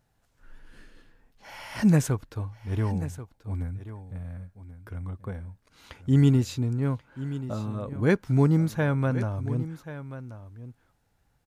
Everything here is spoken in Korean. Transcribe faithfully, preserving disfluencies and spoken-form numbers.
옛날서부터 내려오는 내려오는 예, 그런 걸 거예요. 예. 이민희 씨는요, 이민희 씨는요 어, 왜 부모님 사연만 왜 나오면 부모님 사연만 나오면